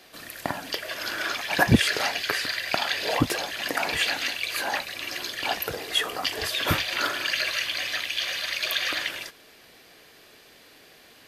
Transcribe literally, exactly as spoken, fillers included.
and I bet she likes uh, water in the ocean, so hopefully she'll love this.